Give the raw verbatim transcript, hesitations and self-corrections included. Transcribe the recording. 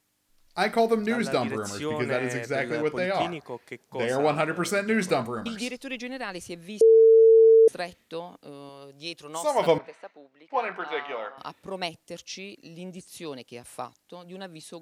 I call them news dump rumors because that is exactly what they are. They are one hundred percent news dump rumors. Il direttore generale si è visto stretto uh, dietro nostra protesta pubblica a, a prometterci l'indizione che ha fatto di un avviso